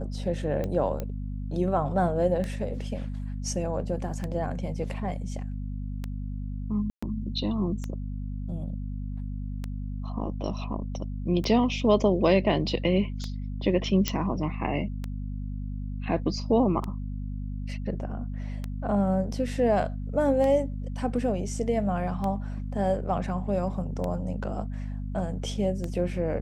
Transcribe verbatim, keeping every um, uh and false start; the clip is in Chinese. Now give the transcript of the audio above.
确实有以往漫威的水平，所以我就打算这两天去看一下。嗯，这样子。嗯，好的好的，你这样说的我也感觉，哎，这个听起来好像还还不错嘛。是的，嗯，就是漫威它不是有一系列嘛，然后它网上会有很多那个嗯帖子，就是